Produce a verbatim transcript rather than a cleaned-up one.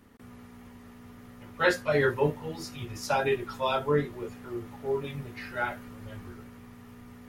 Impressed by her vocals, he decided to collaborate with her recording the track "Remember".